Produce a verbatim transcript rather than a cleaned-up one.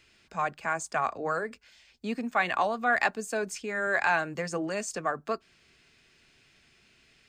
podcast dot org. You can find all of our episodes here. Um, there's a list of our book